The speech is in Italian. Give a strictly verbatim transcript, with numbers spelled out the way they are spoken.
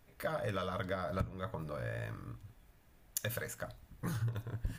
e la, larga, la lunga quando è, è fresca.